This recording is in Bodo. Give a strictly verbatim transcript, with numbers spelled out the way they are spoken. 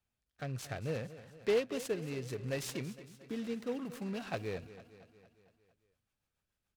आं सानो बे बोसोरनि जोबनायसिम बिल्डिंखौ लुफुंनो हागोन।